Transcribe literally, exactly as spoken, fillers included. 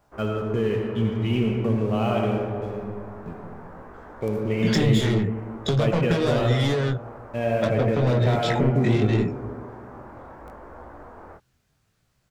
Caso você envie um formulário com o cliente. Entendi. Toda a papelaria, é, a papelaria que compile.